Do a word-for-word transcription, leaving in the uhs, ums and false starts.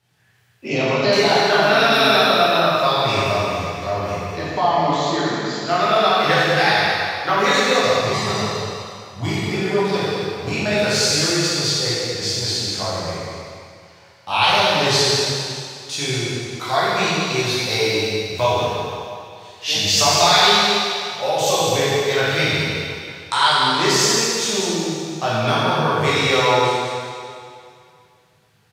Yeah, but that's not no, no, no, no, no, no, no, no, no. Follow me, follow me, follow me. They're far more serious. No, no, no, no. It doesn't matter. No, here's the deal, though. Here's the deal, though. We, let me be real clear. We make a serious mistake in dismissing Cardi B. I don't listen to Cardi B is a voter. She's somebody also with an opinion. I listen to a number of her videos.